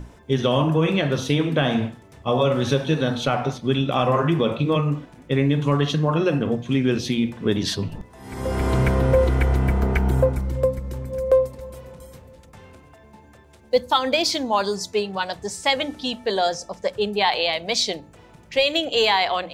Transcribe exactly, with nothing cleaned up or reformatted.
is ongoing. At the same time, our researchers and startups will are already working on an Indian foundation model, and hopefully we'll see it very soon. With foundation models being one of the seven key pillars of the India A I mission, training A I on